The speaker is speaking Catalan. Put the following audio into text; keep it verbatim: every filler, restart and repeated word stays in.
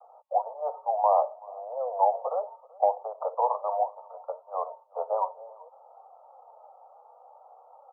Volia sumar cinc mil nombres o fer catorze multiplicacions de deu dígits.